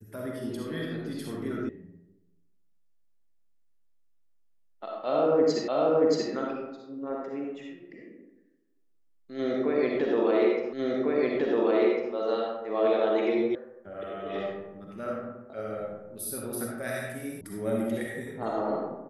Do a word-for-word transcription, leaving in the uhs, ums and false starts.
जितना भी खींचोगे तो चीज छोटी होती है। अब अब जितना खींचूंगा उतनी छोटी। हम्म कोई हिंट दो भाई। हम्म कोई हिंट दो भाई, थोड़ा सा दिमाग लगाने के लिए। आ, मतलब आ, उससे हो सकता है कि धुआं निकले। हाँ हाँ।